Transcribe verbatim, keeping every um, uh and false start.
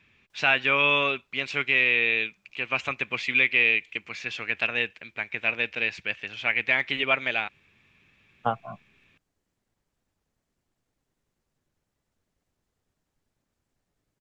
O sea, yo pienso que, que es bastante posible que, que, pues eso, que tarde, en plan, que tarde tres veces. O sea, que tenga que llevármela. Ajá.